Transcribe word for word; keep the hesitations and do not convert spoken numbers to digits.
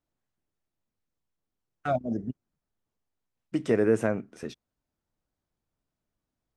Tamam, hadi bir, bir kere de sen seç.